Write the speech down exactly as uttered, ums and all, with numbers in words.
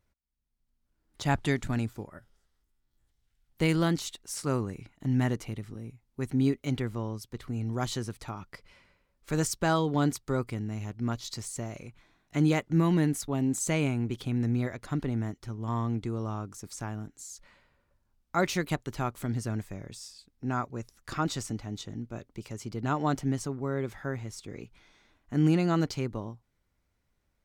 Chapter twenty-four. They lunched slowly and meditatively, with mute intervals between rushes of talk. For the spell once broken, they had much to say, and yet moments when saying became the mere accompaniment to long duologues of silence. Archer kept the talk from his own affairs, not with conscious intention, but because he did not want to miss a word of her history, and leaning on the table,